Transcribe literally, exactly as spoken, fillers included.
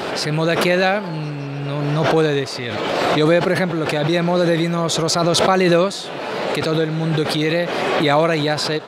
Si en moda queda, no, no puedo decir. Yo veo, por ejemplo, que había moda de vinos rosados pálidos, que todo el mundo quiere, y ahora ya se